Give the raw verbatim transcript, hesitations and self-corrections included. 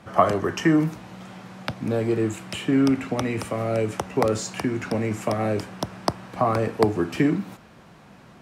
pi over two, negative two twenty-five plus two twenty-five pi over two.